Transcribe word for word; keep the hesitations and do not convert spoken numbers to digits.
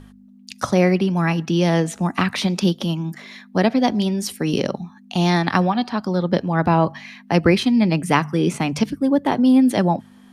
clarity, more ideas, more action taking, whatever that means for you. And I want to talk a little bit more about vibration and exactly scientifically what that means. I won't